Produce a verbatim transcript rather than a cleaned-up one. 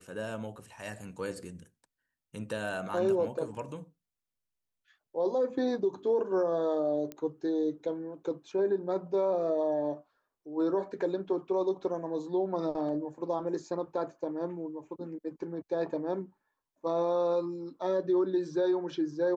فده موقف الحقيقة كان كويس جدا. انت ما عندك ايوه مواقف طب. برضو؟ والله في دكتور آه، كنت كان كنت شايل المادة آه، ورحت كلمته قلت له يا دكتور انا مظلوم، انا المفروض اعمل السنة بتاعتي تمام والمفروض ان الترم بتاعي تمام. فقعد يقول لي ازاي ومش ازاي،